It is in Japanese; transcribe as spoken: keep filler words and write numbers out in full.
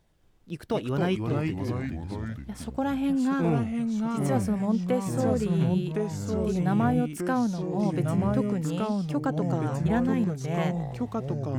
行くとは言わないってことですよね。そこら辺が、うん、実はそのモンテッソーリっていう名前を使うのも別に特に許可とかいらないので、許可とか